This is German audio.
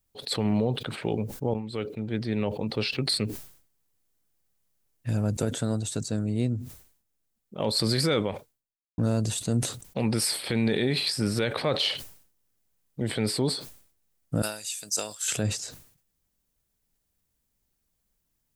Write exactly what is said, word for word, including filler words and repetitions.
zum Mond geflogen. Warum sollten wir die noch unterstützen? Ja, weil Deutschland unterstützt irgendwie jeden. Außer sich selber. Ja, das stimmt. Und das finde ich sehr Quatsch. Wie findest du es? Ja, ich finde es auch schlecht.